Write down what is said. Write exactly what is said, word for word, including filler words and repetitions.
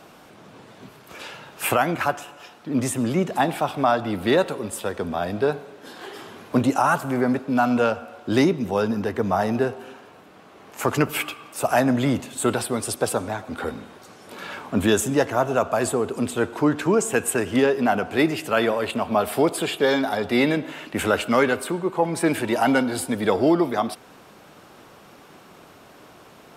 Frank hat in diesem Lied einfach mal die Werte unserer Gemeinde und die Art, wie wir miteinander leben wollen in der Gemeinde, verknüpft zu einem Lied, sodass wir uns das besser merken können. Und wir sind ja gerade dabei, so unsere Kultursätze hier in einer Predigtreihe euch nochmal vorzustellen, all denen, die vielleicht neu dazugekommen sind. Für die anderen ist es eine Wiederholung. Wir haben